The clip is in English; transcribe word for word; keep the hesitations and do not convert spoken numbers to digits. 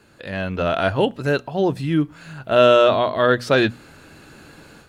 And uh, I hope that all of you uh, are, are excited